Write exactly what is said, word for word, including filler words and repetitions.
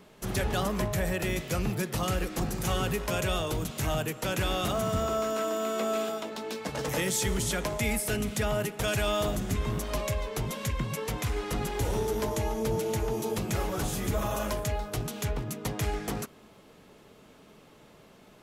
जटा में ठहरे गंगधार उद्धार करा उद्धार करा, हे शिव शक्ति संचार करा।